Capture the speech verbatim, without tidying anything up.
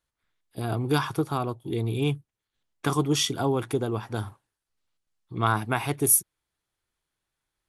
آه، قام جاي حاططها على طول، يعني ايه، تاخد وش الاول كده لوحدها، مع مع حته.